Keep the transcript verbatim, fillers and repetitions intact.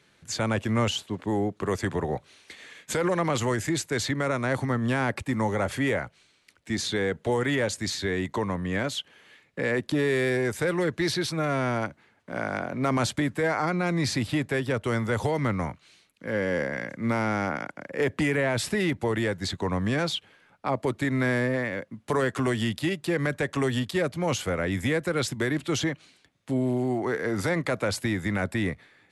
τις ανακοινώσεις του Πρωθυπουργού. Θέλω να μας βοηθήσετε σήμερα να έχουμε μια ακτινογραφία της ε, πορείας της ε, οικονομίας ε, και θέλω επίσης να, ε, να μας πείτε αν ανησυχείτε για το ενδεχόμενο ε, να επηρεαστεί η πορεία της οικονομίας από την ε, προεκλογική και μετεκλογική ατμόσφαιρα, ιδιαίτερα στην περίπτωση που ε, δεν καταστεί δυνατή